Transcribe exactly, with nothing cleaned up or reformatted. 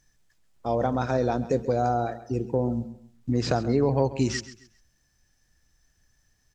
ahora más adelante pueda ir con mis amigos o quizás